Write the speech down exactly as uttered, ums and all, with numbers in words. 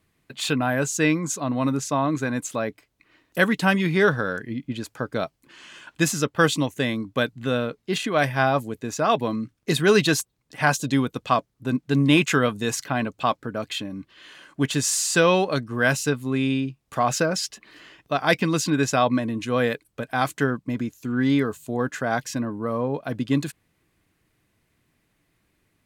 Shania sings on one of the songs, and it's like every time you hear her, you, you just perk up. This is a personal thing, but the issue I have with this album is really just has to do with the pop, the, the nature of this kind of pop production, which is so aggressively processed. I can listen to this album and enjoy it, but after maybe three or four tracks in a row, I begin to